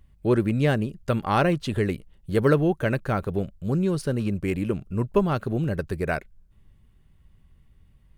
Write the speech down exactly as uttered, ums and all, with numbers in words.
ஒரு விஞ்ஞானி தம் ஆராய்ச்சிகளை எவ்வளவோ கணக்காகவும் முன்யோசனையின் பேரிலும் நுட்பமாகவும் நடத்துகிறார்.